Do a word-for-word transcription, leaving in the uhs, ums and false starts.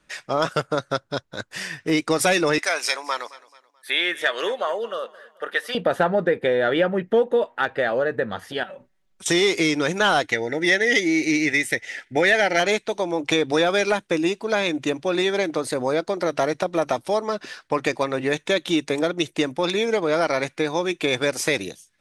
Ah, y cosas ilógicas del ser humano. Sí, se abruma uno, porque sí, pasamos de que había muy poco a que ahora es demasiado. Sí, y no es nada, que uno viene y, y- y dice, voy a agarrar esto como que voy a ver las películas en tiempo libre, entonces voy a contratar esta plataforma porque cuando yo esté aquí y tenga mis tiempos libres, voy a agarrar este hobby que es ver series.